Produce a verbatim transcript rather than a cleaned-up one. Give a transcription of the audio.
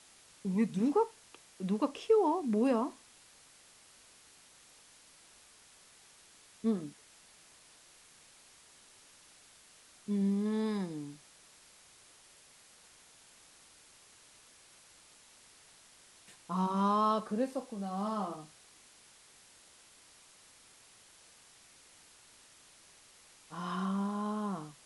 왜 누가 누가 키워? 뭐야? 응. 음. 아, 그랬었구나. 아.